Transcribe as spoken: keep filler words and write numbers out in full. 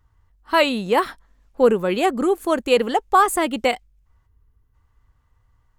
ஹைய்யா, ஒரு வழியா group four தேர்வுல பாஸ் ஆகிட்டேன்.